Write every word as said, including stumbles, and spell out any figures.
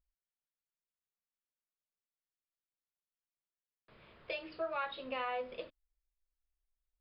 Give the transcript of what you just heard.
Thanks for watching, guys. If